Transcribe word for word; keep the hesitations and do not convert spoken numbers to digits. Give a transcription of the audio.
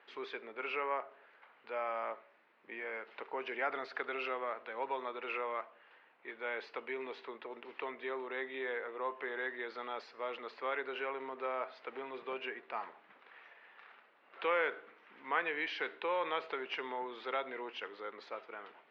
susjedna država, da je također jadranska država, da je obalna država i da je stabilnost u tom, u tom dijelu regije, Europe i regije za nas važna stvar i da želimo da stabilnost dođe i tamo. To je manje više to, nastavit ćemo uz radni ručak za jedno sat vremena.